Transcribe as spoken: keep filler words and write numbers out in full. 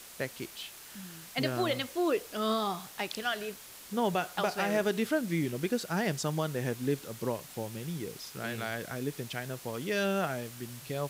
package. Mm. And yeah. the food and the food. Oh, I cannot live. No, but, but I have a different view, you know, because I am someone that have lived abroad for many years, right? Mm. Like I, I lived in China for a year, I've been in K L